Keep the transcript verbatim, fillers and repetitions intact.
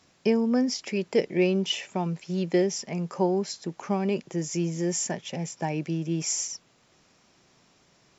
ailments treated range from fevers and colds to chronic diseases such as diabetes